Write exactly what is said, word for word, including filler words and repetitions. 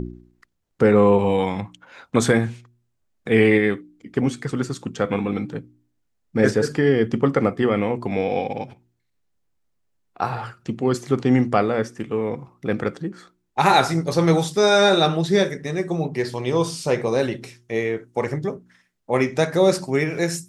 pero no sé, eh, ¿qué música sueles escuchar normalmente? Me decías Este, que tipo alternativa, ¿no? Como, ah, tipo estilo Tame Impala, estilo La Emperatriz. ah, sí, o sea, me gusta la música que tiene como que sonidos psychedelic. Eh, por ejemplo, ahorita acabo de descubrir